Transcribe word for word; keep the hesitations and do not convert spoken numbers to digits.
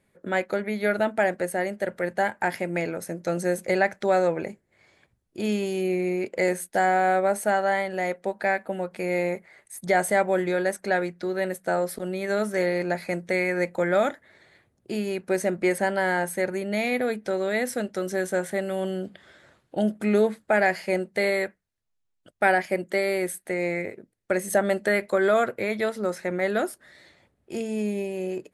Michael B. Jordan, para empezar, interpreta a gemelos, entonces él actúa doble. Y está basada en la época como que ya se abolió la esclavitud en Estados Unidos de la gente de color y pues empiezan a hacer dinero y todo eso, entonces hacen un, un club para gente, para gente, este, precisamente de color, ellos, los gemelos, y